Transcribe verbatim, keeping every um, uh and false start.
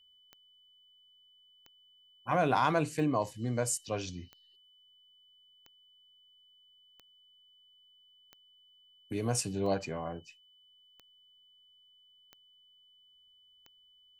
عمل عمل فيلم او فيلمين بس تراجيدي. بيمثل دلوقتي اه عادي.